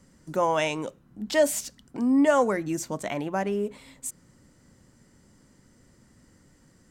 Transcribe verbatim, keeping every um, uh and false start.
going just nowhere useful to anybody.